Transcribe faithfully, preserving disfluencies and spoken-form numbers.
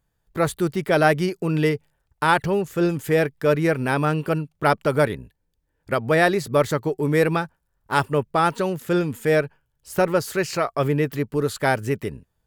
प्रस्तुतिका लागि उनले आठौँ फिल्मफेयर करियर नामाङ्कन प्राप्त गरिन् र बयालिस वर्षको उमेरमा आफ्नो पाँचौँ फिल्मफेयर सर्वश्रेष्ठ अभिनेत्री पुरस्कार जितिन्।